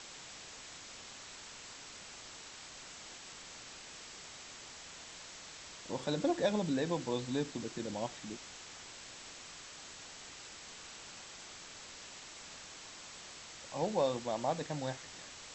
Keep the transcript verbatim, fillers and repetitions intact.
وخلي بالك اغلب اللعيبه البرازيليه بتبقى كده، ما اعرفش ليه. هو ما ما عدا كام واحد يعني.